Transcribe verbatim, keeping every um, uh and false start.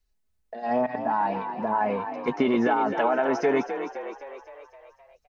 Eh, dai, dai, che ti risalta, guarda questi orecchini.